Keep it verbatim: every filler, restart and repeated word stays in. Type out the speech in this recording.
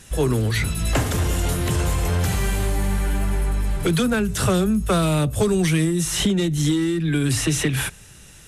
Prolonge. Donald Trump a prolongé sine die le cessez-le-feu